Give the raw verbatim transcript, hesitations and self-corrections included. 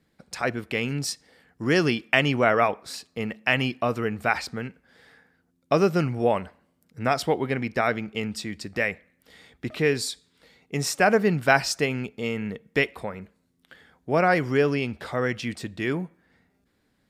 type of gains really anywhere else in any other investment other than one. And that's what we're going to be diving into today. Because instead of investing in Bitcoin, what I really encourage you to do